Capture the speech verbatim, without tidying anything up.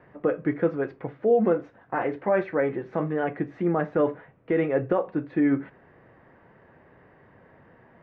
but because of its performance at its price range, it's something I could see myself getting adopted to.